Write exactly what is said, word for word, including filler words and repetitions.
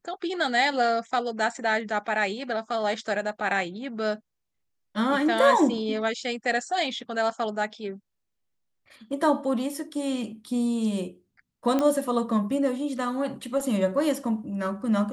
Campina, né? Ela falou da cidade da Paraíba, ela falou a história da Paraíba. Ah, Então, então, assim, eu achei interessante quando ela falou daqui. então, por isso que, que quando você falou Campina, eu, gente, da onde, tipo assim, eu já conheço, Camp- não, não,